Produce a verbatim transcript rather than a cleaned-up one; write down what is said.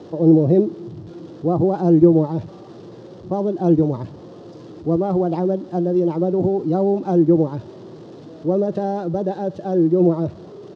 المهم وهو الجمعة، فضل الجمعة، وما هو العمل الذي نعمله يوم الجمعة، ومتى بدأت الجمعة.